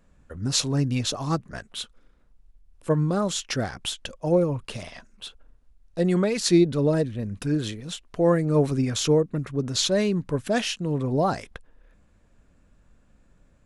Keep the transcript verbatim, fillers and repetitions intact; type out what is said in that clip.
or miscellaneous oddments, from mouse traps to oil cans, and you may see delighted enthusiasts poring over the assortment with the same professional delight